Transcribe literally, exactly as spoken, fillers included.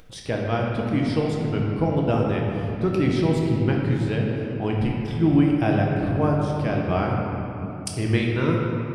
du calvaire, toutes les choses qui me condamnaient, toutes les choses qui m'accusaient ont été clouées à la croix du calvaire. Et maintenant,